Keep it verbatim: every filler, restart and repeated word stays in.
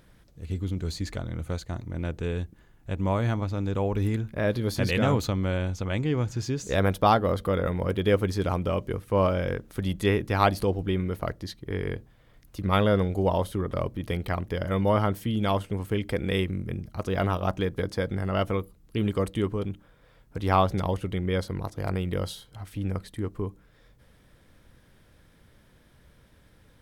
jeg kan ikke huske, om det var sidste gang eller første gang, men at, øh, at Møje, han var sådan lidt over det hele. Ja, det var sidste gang. Han ender jo som, øh, som angriber til sidst. Ja, man sparker også godt af Møje. Det er derfor, de sætter ham derop, jo. For, øh, fordi det, det har de store problemer med, faktisk. Øh, de mangler nogle gode afslutter deroppe i den kamp der. Adam Møje har en fin afslutning for feltkanten af, men Adrian har ret let ved at tage den. Han har i hvert fald rimelig godt styr på den. Og de har også en afslutning mere, som Adrian egentlig også har fint nok styr på.